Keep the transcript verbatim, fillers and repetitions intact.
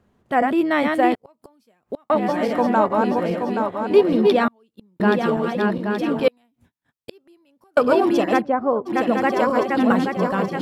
但你哪会知？我讲是讲到我，你物件加上加加加，你明明看到我食甲遮好，你用甲遮好，你嘛是加加。